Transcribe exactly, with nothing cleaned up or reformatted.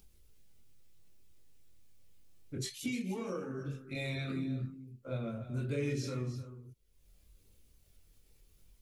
It's a key word in uh, the days of